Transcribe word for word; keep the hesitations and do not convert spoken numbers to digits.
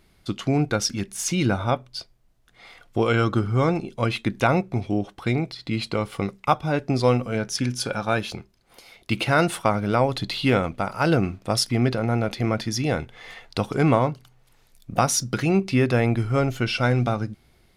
zu tun, dass ihr Ziele habt, wo euer Gehirn euch Gedanken hochbringt, die euch davon abhalten sollen, euer Ziel zu erreichen. Die Kernfrage lautet hier bei allem, was wir miteinander thematisieren, doch immer, was bringt dir dein Gehirn für scheinbare